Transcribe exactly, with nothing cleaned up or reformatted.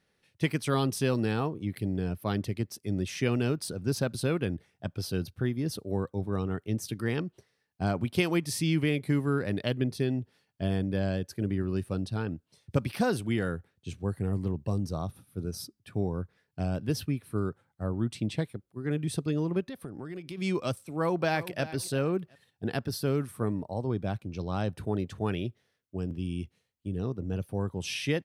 Tickets are on sale now. You can uh, find tickets in the show notes of this episode and episodes previous or over on our Instagram. Uh, we can't wait to see you, Vancouver and Edmonton, and uh, it's going to be a really fun time. But because we are just working our little buns off for this tour, uh, this week for our routine checkup, we're going to do something a little bit different. We're going to give you a throwback, throwback episode, an episode from all the way back in July of twenty twenty when the, you know, the metaphorical shit